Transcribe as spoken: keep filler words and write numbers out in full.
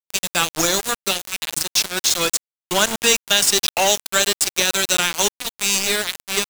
about where we're going as a church. So it's one big message all threaded together that I hope you'll be here and be a